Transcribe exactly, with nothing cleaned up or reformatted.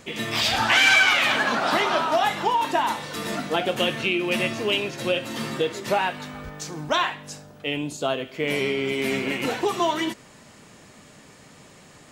Bring the bright water! Like a budgie with its wings clipped that's trapped, trapped inside a cage. Put more in.